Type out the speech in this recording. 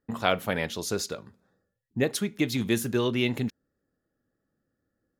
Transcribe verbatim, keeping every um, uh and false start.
cloud financial system. NetSuite gives you visibility and control